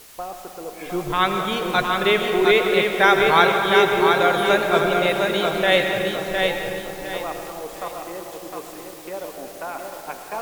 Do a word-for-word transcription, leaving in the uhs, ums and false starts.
शुभांगी अत्रे पूरे एकटा भारतीय दूरदर्शन अभिनेत्री छथि।